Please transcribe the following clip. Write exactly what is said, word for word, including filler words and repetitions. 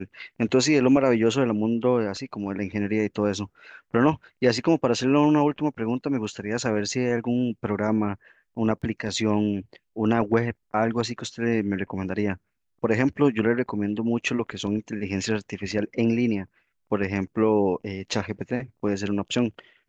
Entonces sí, es lo maravilloso del mundo, eh, así como de la ingeniería y todo eso. Pero no, y así como para hacerle una última pregunta, me gustaría saber si hay algún programa, una aplicación, una web, algo así que usted me recomendaría. Por ejemplo, yo le recomiendo mucho lo que son inteligencia artificial en línea. Por ejemplo, eh, ChatGPT puede ser una opción.